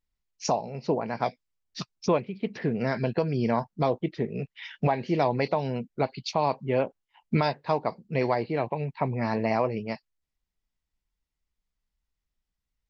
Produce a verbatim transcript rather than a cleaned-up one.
สองส่วนนะครับส่วนที่คิดถึงอ่ะมันก็มีเนาะเราคิดถึงวันที่เราไม่ต้องรับผิดชอบเยอะมากเท่ากับในวัยที่เราต้องทำงานแล้วอะไรเงี้ย